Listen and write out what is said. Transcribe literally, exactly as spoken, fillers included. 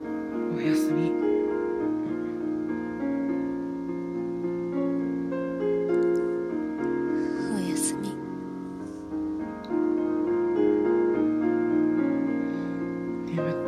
おやすみ。おやすみ。眠っ